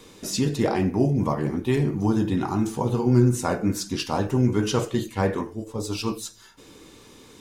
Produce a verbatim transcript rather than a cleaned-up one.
Die Ein-Bogen-Variante wurde den Anforderungen seitens Gestaltung, Wirtschaftlichkeit und Hochwasserschutz